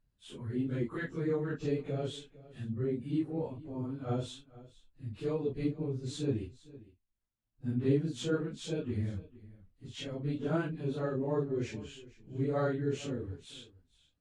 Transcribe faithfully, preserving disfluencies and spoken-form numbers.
so he may quickly overtake us and bring evil upon us and kill the people of the city. Then David's servant said to him, It shall be done as our Lord wishes. We are your servants.